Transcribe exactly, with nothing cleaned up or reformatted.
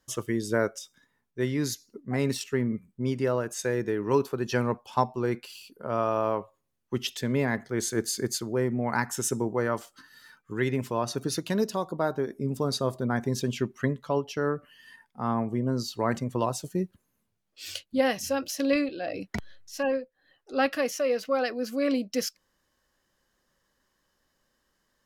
philosophy is that they use mainstream media, let's say, they wrote for the general public, uh, which to me, at least, it's it's a way more accessible way of reading philosophy. So can you talk about the influence of the nineteenth century print culture, uh, women's writing philosophy? Yes, absolutely. So, like I say as well, it was really dis-